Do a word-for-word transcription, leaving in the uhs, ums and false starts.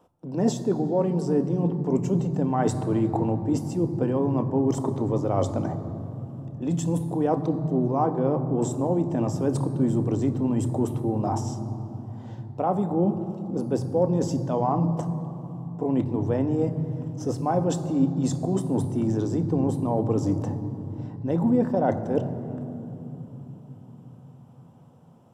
Днес ще говорим за един от прочутите майстори и иконописци от периода на българското възраждане. Личност, която полага основите на светското изобразително изкуство у нас. Прави го с безспорния си талант, проникновение, с майващи изкусност и изразителност на образите. Неговия характер